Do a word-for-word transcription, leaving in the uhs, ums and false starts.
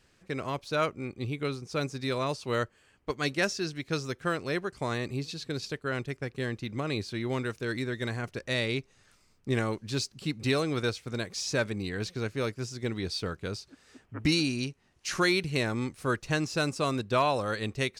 and opts out and he goes and signs the deal elsewhere. But my guess is because of the current labor client, he's just going to stick around and take that guaranteed money. So you wonder if they're either going to have to, A, you know, just keep dealing with this for the next seven years, because I feel like this is going to be a circus. B, trade him for ten cents on the dollar and take